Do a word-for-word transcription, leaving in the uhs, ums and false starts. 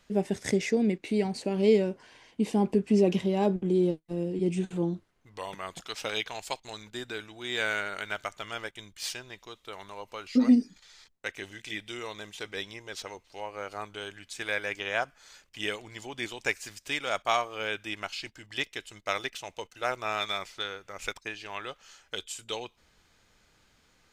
Il va faire très chaud, mais puis en soirée, euh, il fait un peu plus agréable et euh, il y a du vent. Bon, mais en tout cas, ça réconforte mon idée de louer euh, un appartement avec une piscine. Écoute, on n'aura pas le choix. Oui. Fait que vu que les deux, on aime se baigner, mais ça va pouvoir euh, rendre euh, l'utile à l'agréable. Puis euh, au niveau des autres activités, là, à part euh, des marchés publics que tu me parlais qui sont populaires dans, dans, ce- dans cette région-là, as-tu d'autres